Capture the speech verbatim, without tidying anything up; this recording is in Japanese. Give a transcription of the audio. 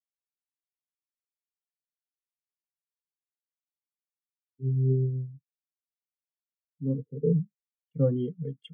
ええ。なるほど。寺に愛着。